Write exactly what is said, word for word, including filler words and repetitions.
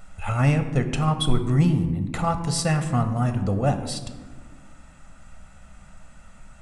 High up their tops were green and caught the saffron light of the west.